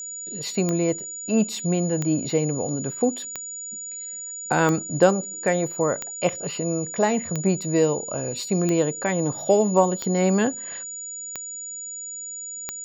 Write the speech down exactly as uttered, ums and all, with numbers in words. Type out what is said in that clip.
stimuleert iets minder die zenuwen onder de voet. Um, dan kan je voor echt, als je een klein gebied wil uh, stimuleren, kan je een golfballetje nemen.